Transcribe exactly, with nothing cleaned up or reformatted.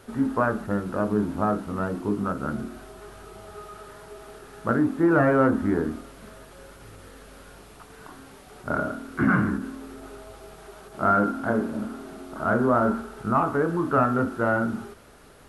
fifty percent of his version I could not understand. But still I was hearing. Uh, I, I, I was not able to understand